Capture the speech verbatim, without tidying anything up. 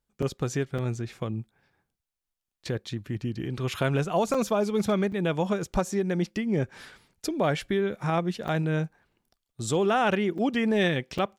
Das passiert, wenn man sich von ChatGPT die Intro schreiben lässt. Ausnahmsweise übrigens mal mitten in der Woche. Es passieren nämlich Dinge. Zum Beispiel habe ich eine Solari Udine Club